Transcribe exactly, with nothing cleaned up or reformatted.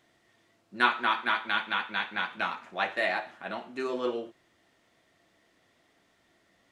knock, knock, knock, knock, knock, knock, knock, knock, like that. I don't do a little